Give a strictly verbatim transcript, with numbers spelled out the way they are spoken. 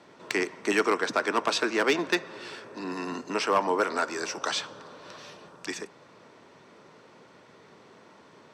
que, que yo creo que hasta que no pase el día veinte mmm, no se va a mover nadie de su casa. Dice...